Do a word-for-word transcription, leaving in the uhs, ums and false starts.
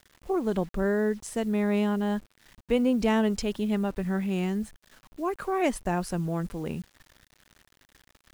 "Poor little bird," said Mariana, bending down and taking him up in her hands. "Why criest thou so mournfully?"